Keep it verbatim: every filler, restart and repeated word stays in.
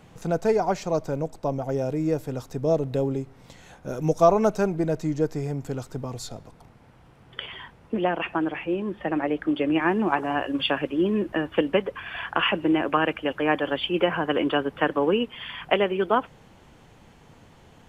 اثنتي عشرة نقطة معيارية في الاختبار الدولي مقارنة بنتيجتهم في الاختبار السابق. بسم الله الرحمن الرحيم، السلام عليكم جميعا وعلى المشاهدين. في البدء أحب أن أبارك للقيادة الرشيدة هذا الإنجاز التربوي الذي يضاف